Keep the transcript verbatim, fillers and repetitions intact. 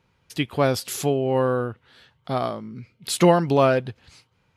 quest for um, Stormblood